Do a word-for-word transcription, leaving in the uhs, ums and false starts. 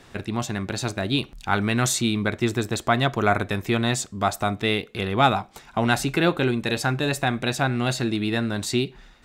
invertimos en empresas de allí. Al menos si invertís desde España, pues la retención es bastante elevada. Aún así, creo que lo interesante de esta empresa no es el dividendo en sí,